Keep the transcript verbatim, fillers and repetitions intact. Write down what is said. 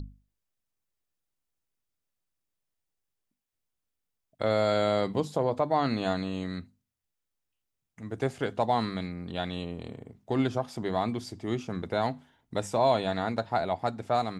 أه بص، هو طبعا يعني بتفرق طبعا من يعني كل شخص بيبقى عنده السيتويشن بتاعه. بس اه يعني عندك حق، لو حد فعلا